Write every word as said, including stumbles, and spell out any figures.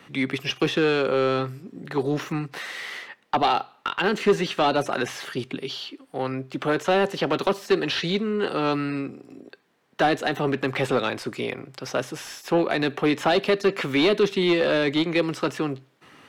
die üblichen Sprüche äh, gerufen. Aber an und für sich war das alles friedlich. Und die Polizei hat sich aber trotzdem entschieden, ähm, da jetzt einfach mit einem Kessel reinzugehen. Das heißt, es zog eine Polizeikette quer durch die äh, Gegendemonstration